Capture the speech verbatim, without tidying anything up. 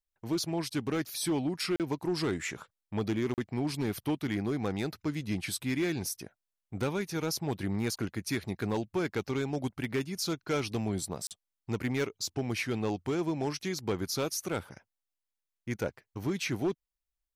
Вы сможете брать все лучшее в окружающих, моделировать нужные в тот или иной момент поведенческие реальности. Давайте рассмотрим несколько техник эн эл пэ, которые могут пригодиться каждому из нас. Например, с помощью эн эл пэ вы можете избавиться от страха. Итак, вы чего